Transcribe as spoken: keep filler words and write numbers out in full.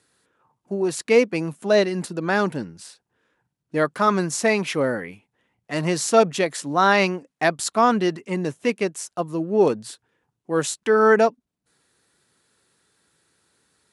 who escaping fled into the mountains, their common sanctuary, and his subjects lying absconded in the thickets of the woods were stirred up